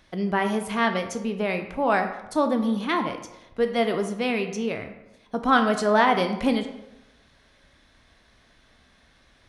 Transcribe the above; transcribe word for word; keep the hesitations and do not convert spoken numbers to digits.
and by his habit to be very poor, told him he had it, but that it was very dear. Upon which Aladdin, penetrated